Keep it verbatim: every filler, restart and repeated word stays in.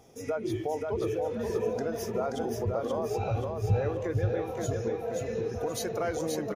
Cidades de polo, todas as grandes cidades, como a nossa, é o incremento, é o incremento. Quando você traz um